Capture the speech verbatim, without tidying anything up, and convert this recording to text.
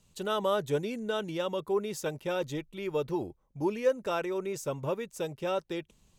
રચનામાં જનીનના નિયામકોની સંખ્યા જેટલી વધુ, બુલિયન કાર્યોની સંભવિત સંખ્યા તેટલી